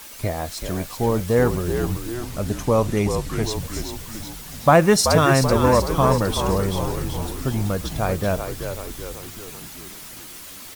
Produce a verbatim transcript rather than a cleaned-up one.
cast to record their version of the twelve Days of Christmas. By this time, the Laura Palmer storyline was pretty much tied up.